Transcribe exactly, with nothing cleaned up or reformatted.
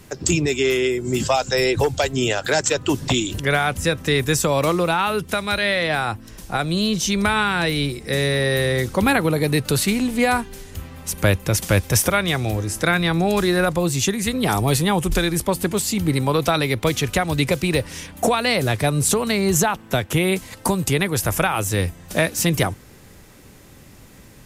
che mi fate compagnia, grazie a tutti. Grazie a te tesoro. Allora, Alta Marea, Amici mai, eh, com'era quella che ha detto Silvia? Aspetta, aspetta, strani amori, strani amori della Pausì, ce li segniamo, eh, segniamo tutte le risposte possibili in modo tale che poi cerchiamo di capire qual è la canzone esatta che contiene questa frase. Eh, sentiamo.